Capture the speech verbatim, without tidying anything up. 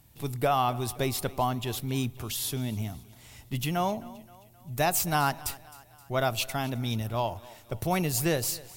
with God was based upon just me pursuing him. Did you know? That's not what I was trying to mean at all. The point is this: